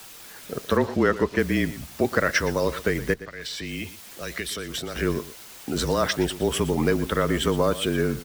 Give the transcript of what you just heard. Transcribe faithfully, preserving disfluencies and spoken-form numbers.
trochu ako keby pokračoval v tej depresii, aj keď sa ju snažil zvláštnym spôsobom neutralizovať.